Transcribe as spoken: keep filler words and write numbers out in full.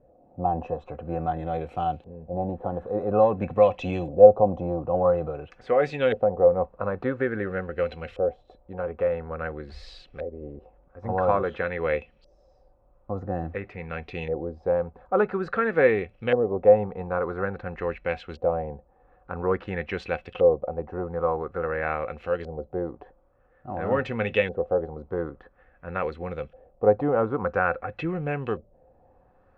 Manchester, to be a Man United fan. Mm. In any kind of, it'll all be brought to you. They'll come to you. Don't worry about it. So I was a United fan growing up, and I do vividly remember going to my first United game when I was maybe, I was in oh, college was anyway. What was the game? eighteen, nineteen. It was, um, I like, it was kind of a memorable game in that it was around the time George Best was dying, and Roy Keane had just left the club, and they drew nil all with Villarreal, and Ferguson was booed. Oh, and there weren't too many games where Ferguson was booed, and that was one of them. But I do, I was with my dad. I do remember